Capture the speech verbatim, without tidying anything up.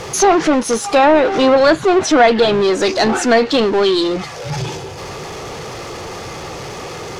San Francisco, we were listening to reggae music and smoking weed.